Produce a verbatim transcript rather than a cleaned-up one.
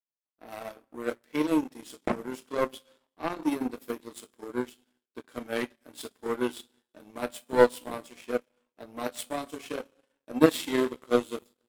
Uh, we're appealing to supporters clubs and the individual supporters to come out and support us in match ball sponsorship and match sponsorship. And this year, because of